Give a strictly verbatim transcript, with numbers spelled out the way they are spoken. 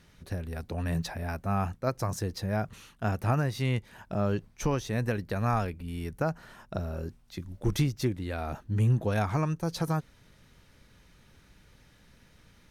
호텔이야 돈엔 차야다 다 장세 차야 아 다나시 어 초신들 있잖아기다 어 지금 구티직이야 민고야 하람다 차다